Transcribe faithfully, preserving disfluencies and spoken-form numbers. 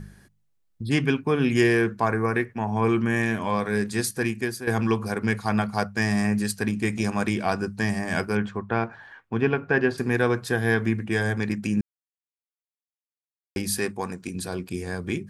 जी बिल्कुल, ये पारिवारिक माहौल में और जिस तरीके से हम लोग घर में खाना खाते हैं, जिस तरीके की हमारी आदतें हैं, अगर छोटा, मुझे लगता है जैसे मेरा बच्चा है, अभी बिटिया है मेरी, तीन से पौने तीन साल की है अभी।